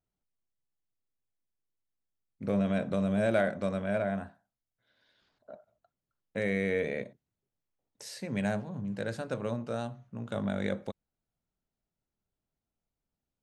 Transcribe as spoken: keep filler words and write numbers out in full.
donde me, donde me dé la, donde me dé la gana. Eh, sí, mira, bueno, interesante pregunta. Nunca me había puesto.